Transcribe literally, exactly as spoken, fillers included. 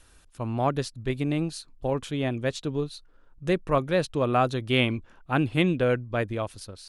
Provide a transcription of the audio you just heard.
From modest beginnings, poultry and vegetables, they progressed to a larger game unhindered by the officers.